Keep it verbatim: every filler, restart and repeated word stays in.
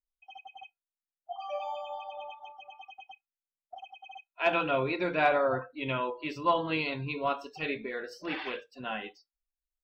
I don't know, either that or, you know, he's lonely and he wants a teddy bear to sleep with tonight.